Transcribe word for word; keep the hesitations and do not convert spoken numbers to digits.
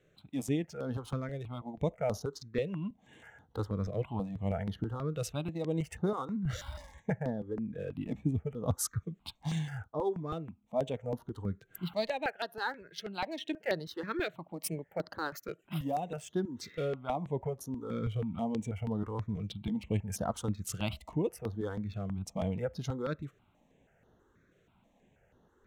Ihr seht, ich habe schon lange nicht mehr gepodcastet, denn das war das Outro, was ich gerade eingespielt habe. Das werdet ihr aber nicht hören, wenn äh, die Episode rauskommt. Oh Mann, falscher Knopf gedrückt. Ich wollte aber gerade sagen, schon lange stimmt ja nicht. Wir haben ja vor kurzem gepodcastet. Ja, das stimmt. Äh, wir haben vor kurzem äh, schon, haben uns ja schon mal getroffen und dementsprechend ist der Abstand jetzt recht kurz, was wir eigentlich haben, wir zwei. Und ihr habt sie schon gehört, die